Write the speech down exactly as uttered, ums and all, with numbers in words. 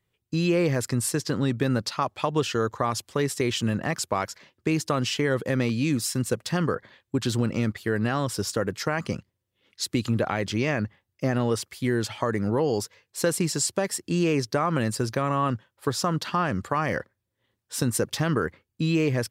E A has consistently been the top publisher across PlayStation and Xbox based on share of M A Us since September, which is when Ampere Analysis started tracking. Speaking to I G N, analyst Piers Harding Rolls says he suspects E A's dominance has gone on for some time prior. Since September, E A has